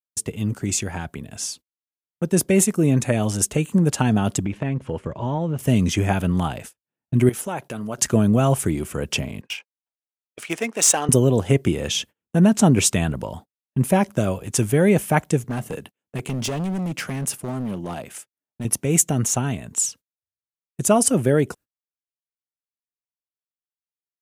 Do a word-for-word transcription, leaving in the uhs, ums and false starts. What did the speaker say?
to increase your happiness. What this basically entails is taking the time out to be thankful for all the things you have in life and to reflect on what's going well for you for a change. If you think this sounds a little hippie-ish, then that's understandable. In fact, though, it's a very effective method that can genuinely transform your life, and it's based on science. It's also very